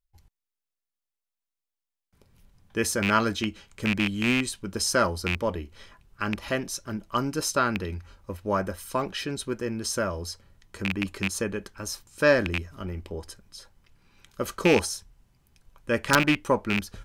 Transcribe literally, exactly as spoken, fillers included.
This analogy can be used with the cells and body, and hence an understanding of why the functions within the cells can be considered as fairly unimportant. Of course, there can be problems